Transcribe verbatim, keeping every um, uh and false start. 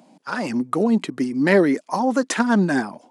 I am going to be merry all the time now.